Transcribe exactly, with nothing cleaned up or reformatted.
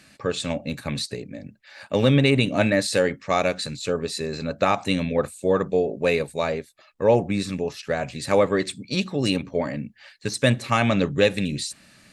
personal income statement, eliminating unnecessary products and services, and adopting a more affordable way of life are all reasonable strategies. However, it's equally important to spend time on the revenue side